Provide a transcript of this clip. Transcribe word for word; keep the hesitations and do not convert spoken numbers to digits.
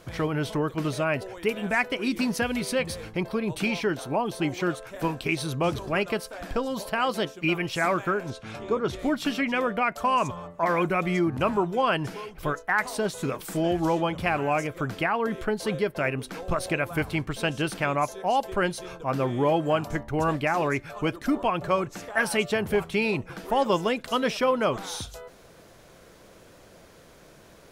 Retro and historical designs dating back to eighteen seventy-six, including t-shirts, long-sleeve shirts, phone cases, mugs, blankets, pillows, towels, and even shower curtains. Go to sports history network dot com, R O W number one, for access to the full Row one catalog and for gallery prints and gift items, plus get a fifteen percent discount off all prints on the Row one Pictorum Gallery with coupon code S H N fifteen. Follow the link on the show notes.